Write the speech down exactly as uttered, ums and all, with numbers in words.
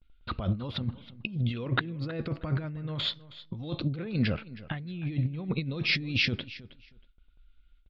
под носом и дергаем за этот поганый нос. Вот Грейнджер, они ее днем и ночью ищут.